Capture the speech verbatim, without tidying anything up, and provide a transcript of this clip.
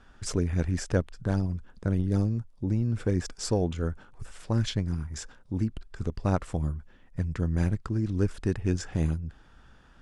Scarcely had he stepped down than a young, lean-faced soldier with flashing eyes leaped to the platform and dramatically lifted his hand.